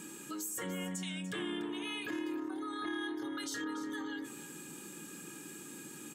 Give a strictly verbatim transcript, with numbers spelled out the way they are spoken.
ว่าเสียที่แค่นี้